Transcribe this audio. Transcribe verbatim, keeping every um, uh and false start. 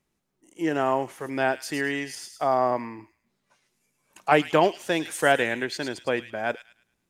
you know, from that series. Um, I don't think Fred Anderson has played bad